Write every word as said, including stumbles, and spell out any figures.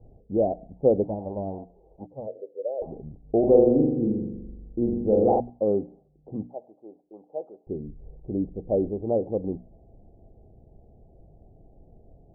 Yeah, further down the line, you can't live without them. Although the issue is the lack of competitive integrity to these proposals. I know it's not an